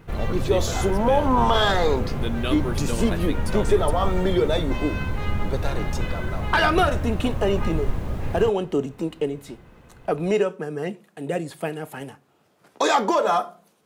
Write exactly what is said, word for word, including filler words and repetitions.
If your small mind the numbers deceive you, thinking that one million that you owe, you better rethink them now. I am not rethinking anything. No. I don't want to rethink anything. I've made up my mind, and that is final, final. Oh, yeah, go now.